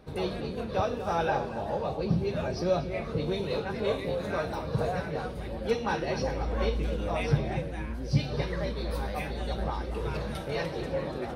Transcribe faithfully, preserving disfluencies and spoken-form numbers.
Thì giống chó chúng ta làm gỗ và quý hiếm hồi xưa thì nguyên liệu nó hiếm thì chúng tôi tạm thời chấp nhận, nhưng mà để sàng lọc tiếp thì chúng tôi sẽ siết chặt cái việc công nghiệp giống loại thì anh chị